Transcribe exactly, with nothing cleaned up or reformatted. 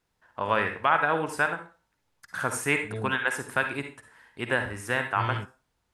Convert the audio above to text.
اغير بعد اول سنه. خسيت، كل امم. الناس اتفاجئت. ايه ده؟ ازاي انت عملت